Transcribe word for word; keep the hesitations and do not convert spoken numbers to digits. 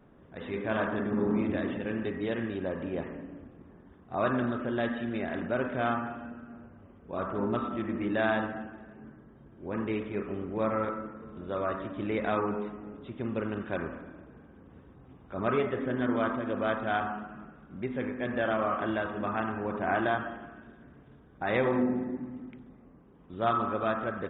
a shekara ta dubu biyu da ashirin da biyar miladiya a wannan masallaci mai albarka wato Masjid Bilal wanda yake unguwar Zawaciki layout cikin birnin Kano. Kamar yadda sanarwa ta gabata bisa ga kaddarawar Allah subhanahu wata'ala a yau za mu gabatar da